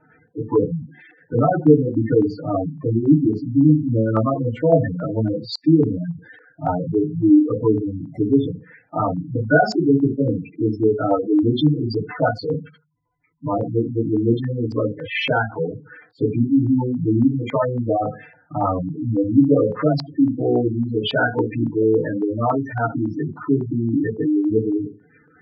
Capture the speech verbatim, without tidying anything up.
But I did it because um, when you read this, you know, I'm not going to try him. I want to steal him, uh, the, the opposing position. Um, the best way to think is that uh, religion is oppressive. Right? The, the religion is like a shackle. So people who believe in the triune God, um, you know, these are oppressed people, these are shackled people, and they're not as happy as they could be if they were living